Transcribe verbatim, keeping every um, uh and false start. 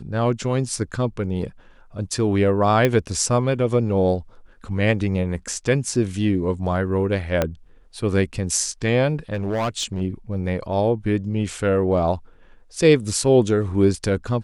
now joins the company until we arrive at the summit of a knoll commanding an extensive view of my road ahead, so they can stand and watch me when they all bid me farewell, save the soldier who is to accompany